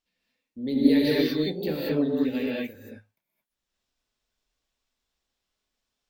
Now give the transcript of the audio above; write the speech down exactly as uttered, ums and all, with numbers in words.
Mais il n'y a eu aucun rôle direct.